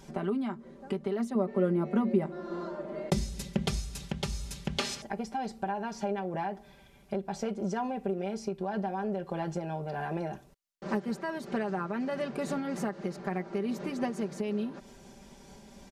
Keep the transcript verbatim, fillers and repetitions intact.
Catalunya, que té la seva colònia pròpia. Aquesta vesprada s'ha inaugurat el passeig Jaume primer situat davant del Colatge Nou de l'Alameda. Aquesta vesprada, a banda del que són els actes característics del sexenni,